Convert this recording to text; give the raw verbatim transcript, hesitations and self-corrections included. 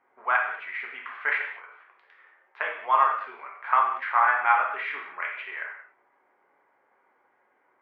weapons you should be proficient with. Take one or two and come try them out at the shooting range here.